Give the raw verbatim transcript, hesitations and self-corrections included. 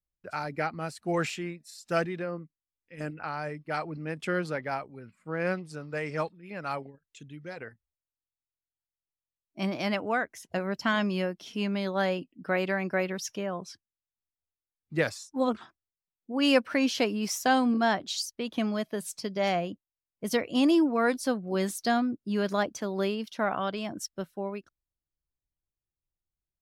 I got my score sheets, studied them, and I got with mentors, I got with friends, and they helped me, and I worked to do better. And and it works. Over time, you accumulate greater and greater skills. Yes. Well, we appreciate you so much speaking with us today. Is there any words of wisdom you would like to leave to our audience before we